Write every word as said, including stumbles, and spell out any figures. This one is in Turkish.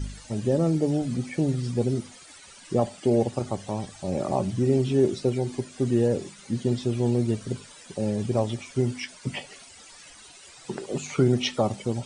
Yani genelde bu bütün dizilerin yaptığı ortak hata. Yani abi birinci sezon tuttu diye ikinci sezonunu getirip e, birazcık suyunu, çık suyunu çıkartıyorlar.